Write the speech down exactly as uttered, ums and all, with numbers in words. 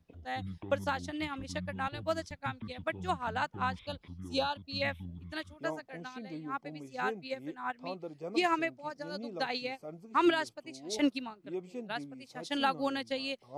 होता है, प्रशासन ने हमेशा करनाल में बहुत अच्छा काम किया है, बट जो हालात आजकल सीआरपीएफ इतना छोटा-सा करनाल है, यहाँ पे भी सीआरपीएफ एंड आर्मी, ये हमें बहुत ज़्यादा दुखदाई है। हम राष्ट्रपति शासन की माँग करते हैं, राष्ट्रपति शासन लागू होना चाहिए।